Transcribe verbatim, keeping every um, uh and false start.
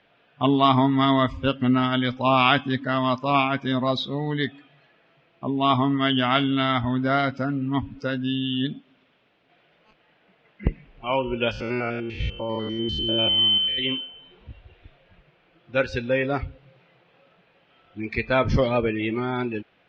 اللهم وفقنا لطاعتك وطاعة رسولك. اللهم اجعلنا هداة مهتدين. أعوذ بالله من الشيطان الرجيم. درس الليلة من كتاب شعب الإيمان